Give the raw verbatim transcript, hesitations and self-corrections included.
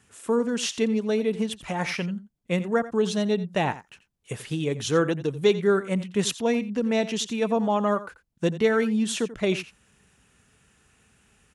further stimulated his passion and represented that, if he exerted the vigor and displayed the majesty of a monarch, the daring usurpation